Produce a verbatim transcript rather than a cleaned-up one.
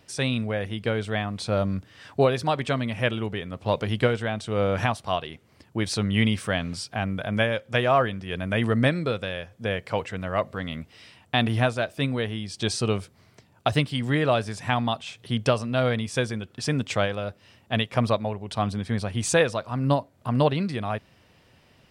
scene where he goes around. Um, well, this might be jumping ahead a little bit in the plot, but he goes around to a house party with some uni friends, and and they they are Indian, and they remember their their culture and their upbringing. And he has that thing where he's just sort of, I think he realizes how much he doesn't know, and he says in the it's in the trailer, and it comes up multiple times in the film. He's like he says like I'm not I'm not Indian. I